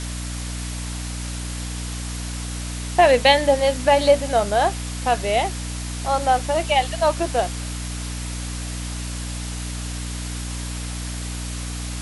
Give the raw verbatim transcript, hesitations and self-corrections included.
Tabii benden ezberledin onu. Tabii. Ondan sonra geldin okudun.